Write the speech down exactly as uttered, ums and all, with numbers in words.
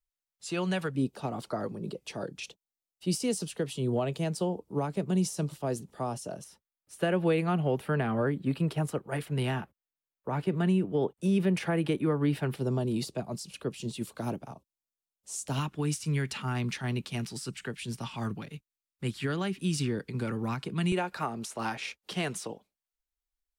so you'll never be caught off guard when you get charged. If you see a subscription you want to cancel, Rocket Money simplifies the process. Instead of waiting on hold for an hour, you can cancel it right from the app. Rocket Money will even try to get you a refund for the money you spent on subscriptions you forgot about. Stop wasting your time trying to cancel subscriptions the hard way. Make your life easier and go to rocketmoney.com slash cancel.